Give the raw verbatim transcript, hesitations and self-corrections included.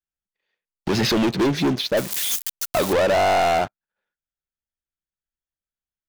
Vocês são muito bem-vindos, sabe? Agora...